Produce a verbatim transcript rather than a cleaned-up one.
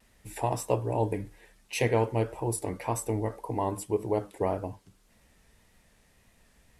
Faster browsing. Check out my post on custom web commands with WebDriver.